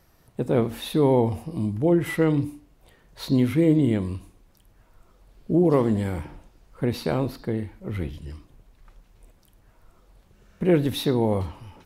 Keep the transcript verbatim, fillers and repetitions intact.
это все большим снижением уровня христианской жизни. Прежде всего,